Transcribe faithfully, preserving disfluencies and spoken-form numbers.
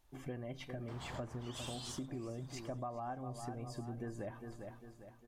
freneticamente fazendo sons sibilantes que abalaram o silêncio do deserto.